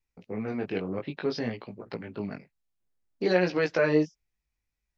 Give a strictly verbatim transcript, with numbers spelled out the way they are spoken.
Patrones meteorológicos en el comportamiento humano. Y la respuesta es